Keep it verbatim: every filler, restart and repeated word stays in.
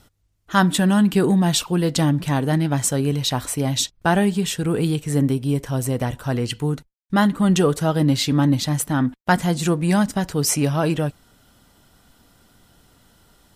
همچنان که او مشغول جمع کردن وسایل شخصیش برای شروع یک زندگی تازه در کالج بود، من کنج اتاق نشیمن نشستم و تجربیات و توصیه‌هایی را